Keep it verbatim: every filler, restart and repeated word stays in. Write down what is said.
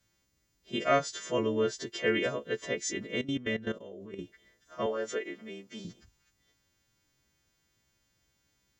He asked followers to carry out attacks in any manner or way, however it may be.